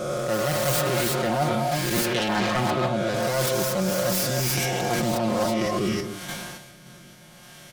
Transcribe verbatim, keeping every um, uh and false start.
expérimentant